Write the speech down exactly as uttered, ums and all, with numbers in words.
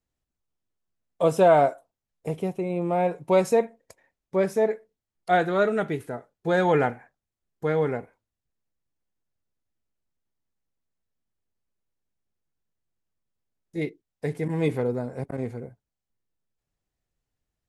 O sea, es que este animal puede ser, puede ser, a ver, te voy a dar una pista. Puede volar, puede volar. Sí, es que es mamífero, tan- es mamífero.